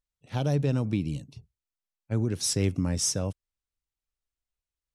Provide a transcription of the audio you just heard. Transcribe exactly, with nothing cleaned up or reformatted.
Had I been obedient, I would have saved myself